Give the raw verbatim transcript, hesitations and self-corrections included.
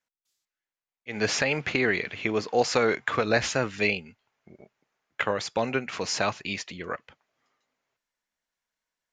In the same period he was also Querleser Wien correspondent for South East Europe.